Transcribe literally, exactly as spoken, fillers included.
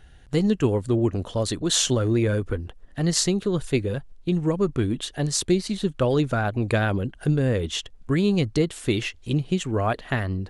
Then the door of the wooden closet was slowly opened, and a singular figure in rubber boots and a species of Dolly Varden garment emerged, bringing a dead fish in his right hand.